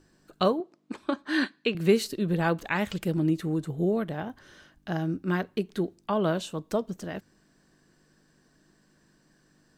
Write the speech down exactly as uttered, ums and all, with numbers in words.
Oh, ik wist überhaupt eigenlijk helemaal niet hoe het hoorde. Um, maar ik doe alles wat dat betreft